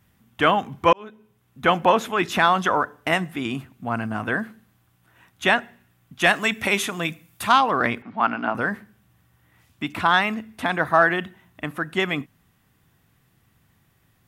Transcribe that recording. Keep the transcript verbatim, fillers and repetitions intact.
Don't, bo- don't boastfully challenge or envy one another. Gent- gently, patiently tolerate one another. Be kind, tender-hearted, and forgiving.